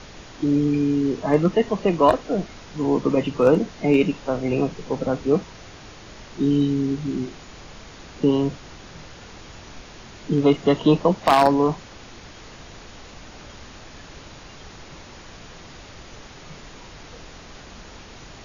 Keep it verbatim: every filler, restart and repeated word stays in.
E aí não sei se você gosta do, do Bad Bunny, é ele que tá vindo aqui pro Brasil. E sim. E vai ser aqui em São Paulo.